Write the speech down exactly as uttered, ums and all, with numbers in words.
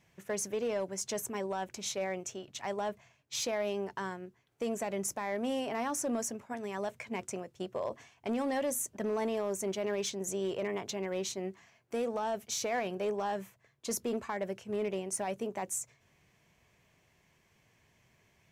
The first video was just my love to share and teach. I love sharing um, things that inspire me, and I also, most importantly, I love connecting with people. And you'll notice the millennials and Generation Z, internet generation, they love sharing. They love just being part of a community, and so I think that's